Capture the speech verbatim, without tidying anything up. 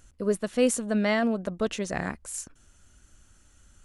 It was the face of the man with the butcher's axe.